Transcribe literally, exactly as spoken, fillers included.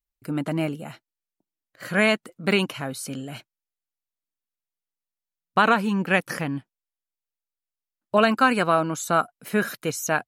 Gret Brinkhausille. Parahin Gretchen. Olen karjavaunussa Fürtissä